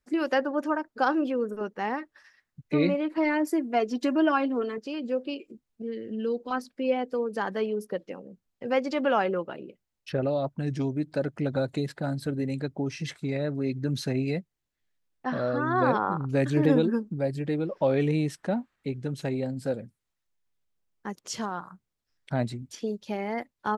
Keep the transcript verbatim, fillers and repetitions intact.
होता है तो वो थोड़ा कम यूज होता है। तो ओके। मेरे ख्याल से वेजिटेबल ऑयल होना चाहिए, जो कि लो कॉस्ट भी है तो ज्यादा यूज करते होंगे, वेजिटेबल ऑयल होगा ये। चलो, आपने जो भी तर्क लगा के इसका आंसर देने का कोशिश किया है वो एकदम सही है। वे, हाँ। वेजिटेबल वेजिटेबल ऑयल ही इसका एकदम सही आंसर है। अच्छा। हाँ जी। ठीक है। अब